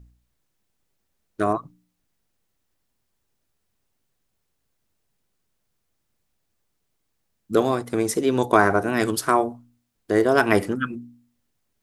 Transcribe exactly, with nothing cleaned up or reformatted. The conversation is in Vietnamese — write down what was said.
Đó. Đúng rồi, thì mình sẽ đi mua quà vào các ngày hôm sau. Đấy, đó là ngày thứ năm.